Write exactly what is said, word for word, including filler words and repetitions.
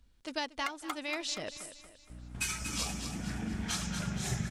They've got thousands of airships.